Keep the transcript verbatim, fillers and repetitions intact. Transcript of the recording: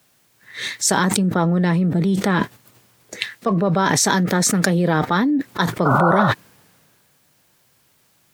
Sa ating pangunahing balita, pagbaba sa antas ng kahirapan at pagbura.